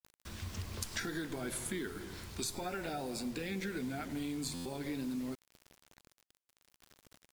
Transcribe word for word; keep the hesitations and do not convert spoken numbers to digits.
triggered by fear. The spotted owl is endangered, and that means logging in the north